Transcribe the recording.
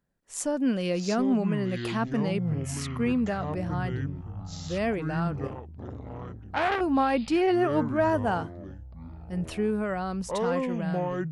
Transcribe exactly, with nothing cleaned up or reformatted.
Suddenly, a young woman in a cap and apron screamed out behind him, very loudly, "Oh, my dear little brother!" and threw her arms tight around him.